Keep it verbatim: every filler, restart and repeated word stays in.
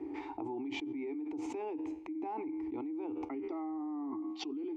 עבור מי שביים את הסרט טיטניק, יוני ורט. הייתה צוללת